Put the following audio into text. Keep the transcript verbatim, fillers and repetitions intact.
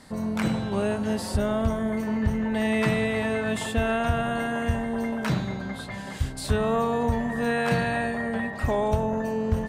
Where the sun never shines, so very cold.